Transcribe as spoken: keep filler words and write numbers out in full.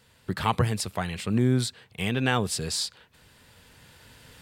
For comprehensive financial news and analysis,